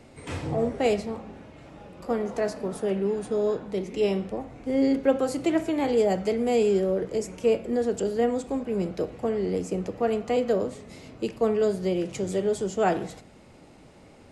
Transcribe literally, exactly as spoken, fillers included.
un peso con el transcurso del uso del tiempo. El propósito y la finalidad del medidor es que nosotros demos cumplimiento con la ley ciento cuarenta y dos y con los derechos de los usuarios.